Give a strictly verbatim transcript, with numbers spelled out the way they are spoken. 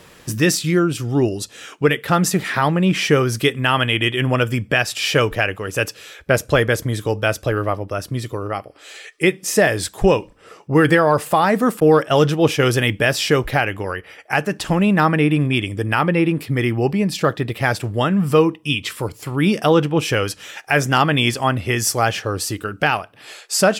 this year's rules when it comes to how many shows get nominated in one of the best show categories. That's best play, best musical, best play revival, best musical revival. It says, quote, where there are five or four eligible shows in a best show category, at the Tony nominating meeting, the nominating committee will be instructed to cast one vote each for three eligible shows as nominees on his slash her secret ballot. Such